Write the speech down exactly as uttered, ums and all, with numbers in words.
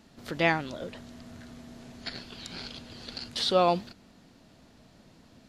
for download. So